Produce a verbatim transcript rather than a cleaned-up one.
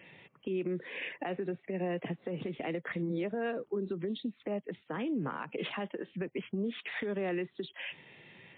geben. Also das wäre tatsächlich eine Premiere und so wünschenswert es sein mag. Ich halte es wirklich nicht für realistisch,